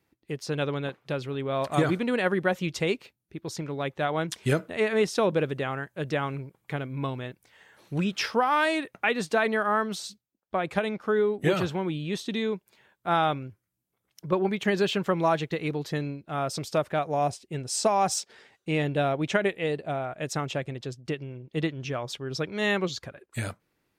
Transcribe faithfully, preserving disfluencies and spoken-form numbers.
It's another one that does really well. Uh, yeah. We've been doing Every Breath You Take. People seem to like that one. Yep. I mean, it's still a bit of a downer, a down kind of moment. We tried I Just Died in Your Arms by Cutting Crew, which yeah. is one we used to do. Um, but when we transitioned from Logic to Ableton, uh, some stuff got lost in the sauce, and uh, we tried it at, uh, at Soundcheck, and it just didn't, it didn't gel. So we were just like, man, we'll just cut it. Yeah.